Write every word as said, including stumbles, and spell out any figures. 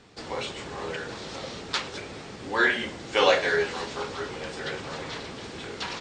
Questions from earlier. Uh, where do you feel like there is room for improvement, if there is room to